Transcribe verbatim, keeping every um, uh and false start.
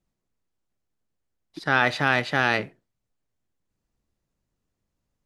ใช่ใช่ใช่